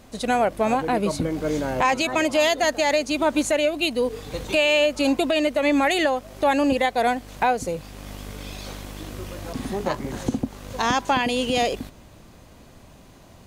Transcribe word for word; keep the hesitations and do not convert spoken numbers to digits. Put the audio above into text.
સૂચના આપવામાં આવી છે। આજે પણ જોયા હતા ત્યારે ચીફ ઓફિસરે એવું કીધું કે ચિંટુભાઈને તમે મળી લો તો આનું નિરાકરણ આવશે। આ પાણી